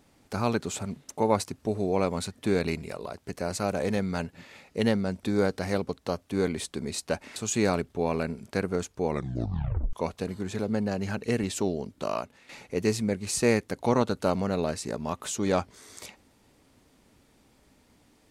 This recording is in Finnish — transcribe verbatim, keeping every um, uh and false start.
Hallitushan kovasti puhuu olevansa työlinjalla, että pitää saada enemmän, enemmän työtä, helpottaa työllistymistä. Sosiaalipuolen, terveyspuolen kohteen, niin kyllä siellä mennään ihan eri suuntaan. Et esimerkiksi se, että korotetaan monenlaisia maksuja,